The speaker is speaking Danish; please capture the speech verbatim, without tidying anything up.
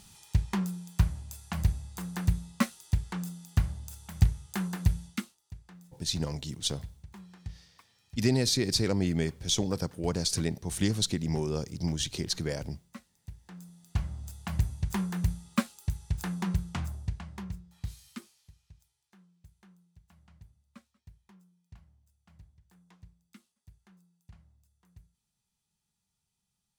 Med sine omgivelser. I den her serie taler vi med personer, der bruger deres talent på flere forskellige måder i den musikalske verden.